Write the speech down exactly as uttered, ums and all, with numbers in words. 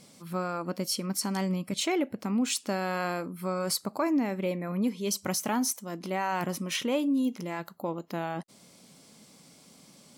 в вот эти эмоциональные качели, потому что в спокойное время у них есть пространство для размышлений, для какого-то